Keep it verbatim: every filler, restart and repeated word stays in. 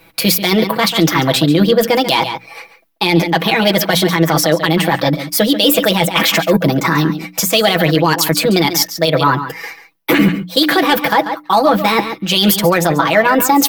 to spend question time, which he knew he was going to get. And apparently this question time is also uninterrupted, so he basically has extra opening time to say whatever he wants for two minutes later on. He could have cut all of that James Torres a liar nonsense